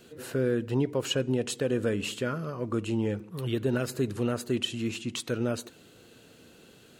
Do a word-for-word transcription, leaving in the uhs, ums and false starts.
W dni powszednie cztery wejścia o godzinie jedenastej, dwunastej trzydzieści, czternastej.